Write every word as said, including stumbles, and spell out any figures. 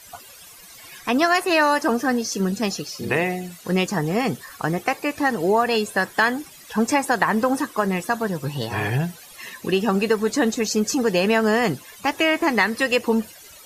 안녕하세요. 정선희 씨, 문천식 씨. 네. 오늘 저는 어느 따뜻한 오월에 있었던 경찰서 난동 사건을 써보려고 해요. 네. 우리 경기도 부천 출신 친구 네 명은 따뜻한 남쪽의 봄